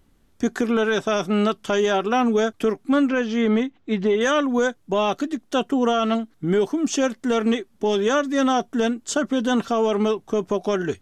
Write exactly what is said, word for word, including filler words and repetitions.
Pikirler esasında tayyarlan we Türkmen rejimi ideal we Baky diktaturanyň möhüm şertlerini bozýar diýen atlan çap eden habarmy köp okurly.